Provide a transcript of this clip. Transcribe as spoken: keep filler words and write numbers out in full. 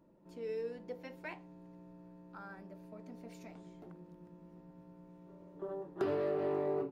to the fifth fret on the fourth and fifth string.